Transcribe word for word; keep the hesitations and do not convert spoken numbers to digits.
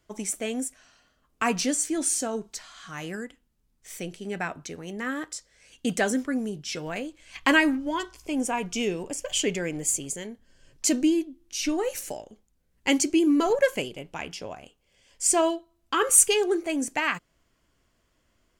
all these things. I just feel so tired thinking about doing that. It doesn't bring me joy. And I want the things I do, especially during the season, to be joyful and to be motivated by joy. So I'm scaling things back.